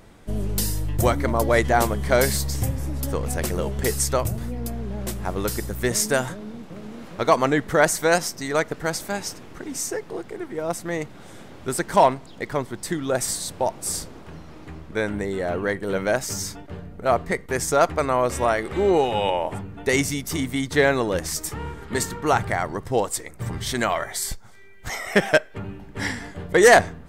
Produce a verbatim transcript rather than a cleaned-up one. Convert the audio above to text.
Working my way down the coast, thought I'd take a little pit stop, have a look at the vista. I got my new press vest. Do you like the press vest? Pretty sick looking if you ask me. There's a con, it comes with two less spots than the uh, regular vests. But I picked this up and I was like, ooh, Daisy T V journalist, Mister Blackout reporting from Chernarus. But yeah,